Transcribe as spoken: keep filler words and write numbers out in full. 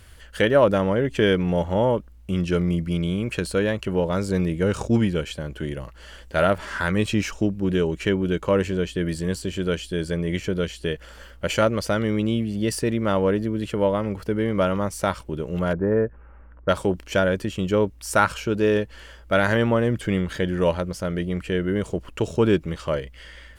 خیلی آدمایی رو که ماها اینجا میبینیم کسایی هستن که واقعا زندگی‌های خوبی داشتن تو ایران. طرف همه چیش خوب بوده، اوکی بوده، کارشو داشته، بیزینسشو داشته، زندگیشو داشته و شاید مثلا میبینی یه سری مواردی بوده که واقعا میگفته ببین برای من سخت بوده، اومده و خب شرایطش اینجا سخت شده. برای همین ما نمیتونیم خیلی راحت مثلا بگیم که ببین خب تو خودت میخوای